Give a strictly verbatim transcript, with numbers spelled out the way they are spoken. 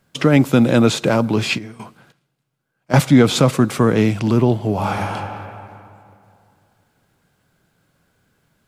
strengthen and establish you after you have suffered for a little while.